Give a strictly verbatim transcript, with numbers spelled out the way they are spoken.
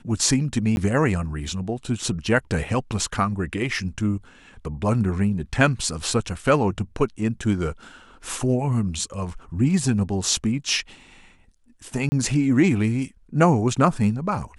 would seem to me very unreasonable to subject a helpless congregation to the blundering attempts of such a fellow to put into the forms of reasonable speech things he really knows nothing about.